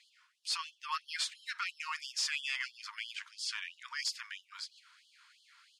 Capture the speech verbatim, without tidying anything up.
So, the story about, you know, San Diego was a magical city, at least to me. It was,